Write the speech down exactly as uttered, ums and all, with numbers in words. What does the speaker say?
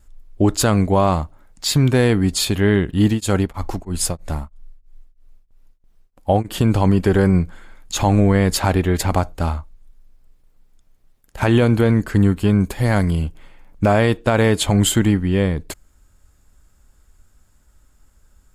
옷장과 침대의 위치를 이리저리 바꾸고 있었다. 엉킨 더미들은 정오의 자리를 잡았다. 단련된 근육인 태양이 나의 딸의 정수리 위에